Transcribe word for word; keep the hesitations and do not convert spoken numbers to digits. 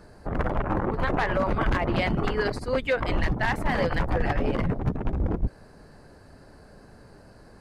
Una paloma haría nido suyo en la taza de una calavera.